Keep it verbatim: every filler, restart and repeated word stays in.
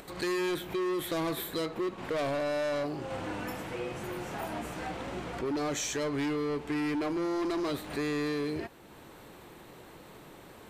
तेस्तु सहस्रकृत्रः पुनश्च भ्योऽपि नमो नमस्ते।